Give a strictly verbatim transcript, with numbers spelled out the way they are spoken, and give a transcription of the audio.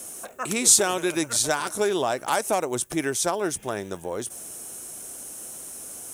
He sounded exactly like, I thought it was Peter Sellers playing the voice.